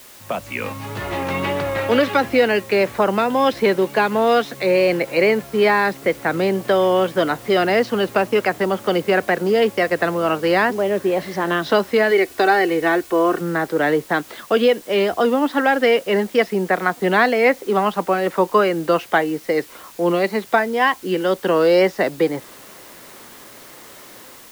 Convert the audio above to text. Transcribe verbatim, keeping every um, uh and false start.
Espacio. Un espacio en el que formamos y educamos en herencias, testamentos, donaciones. Un espacio que hacemos con Iciar Pernía. Iciar, ¿qué tal? Muy buenos días. Buenos días, Susana. Socia directora de Legal por Naturaliza. Oye, eh, hoy vamos a hablar de herencias internacionales y vamos a poner el foco en dos países. Uno es España y el otro es Venezuela.